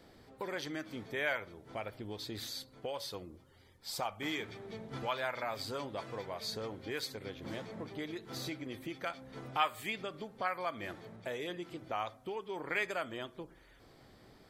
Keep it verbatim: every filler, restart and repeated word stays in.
O regimento interno, para que vocês possam saber qual é a razão da aprovação deste regimento, porque ele significa a vida do parlamento. É ele que dá todo o regramento